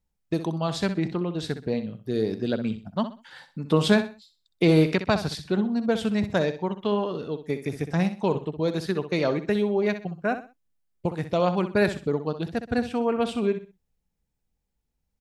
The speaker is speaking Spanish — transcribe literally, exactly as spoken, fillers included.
de cómo se han visto los desempeños de, de la misma, ¿no? Entonces, eh, ¿qué pasa? Si tú eres un inversionista de corto, o que, que si estás en corto, puedes decir, ok, ahorita yo voy a comprar porque está bajo el precio, pero cuando este precio vuelva a subir,